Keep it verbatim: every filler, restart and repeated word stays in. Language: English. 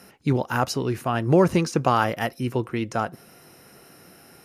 You will absolutely find more things to buy at evil greed dot net.